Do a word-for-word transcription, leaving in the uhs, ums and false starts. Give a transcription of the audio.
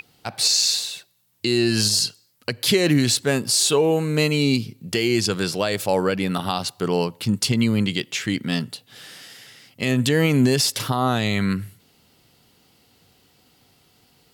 Apps is a kid who spent so many days of his life already in the hospital continuing to get treatment. And during this time,